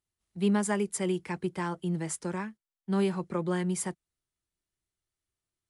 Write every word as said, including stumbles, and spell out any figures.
Vymazali celý kapitál investora, no jeho problémy sa